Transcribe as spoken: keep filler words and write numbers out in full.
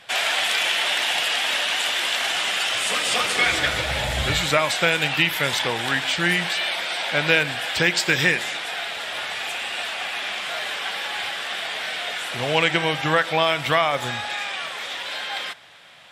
This is outstanding defense, though. Retrieves and then takes the hit. You don't want to give him a direct line drive. And